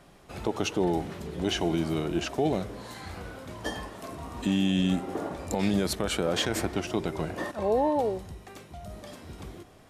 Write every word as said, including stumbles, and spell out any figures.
Только что вышел из, из школы, и он меня спрашивает, а шеф это что такое? О.